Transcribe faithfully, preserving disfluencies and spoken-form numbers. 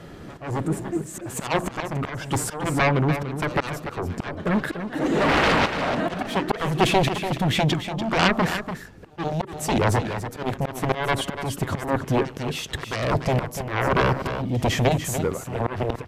Also das, das, das Alpha-Kassen gehst du so lange aus, dass es etwas bekommt. Danke. Also du scheinst unglaublich beliebt zu sein. Also jetzt, wenn ich die Nationalratsstatistik habe, die bestgewählte Nationalrätin in der Schweiz.